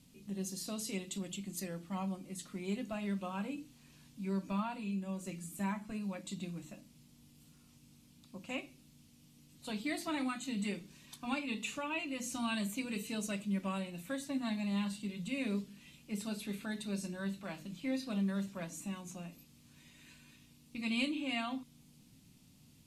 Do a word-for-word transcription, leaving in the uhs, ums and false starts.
that is associated to what you consider a problem is created by your body, your body knows exactly what to do with it. Okay? So here's what I want you to do. I want you to try this on and see what it feels like in your body. And the first thing that I'm going to ask you to do is what's referred to as an earth breath. And here's what an earth breath sounds like. You're going to inhale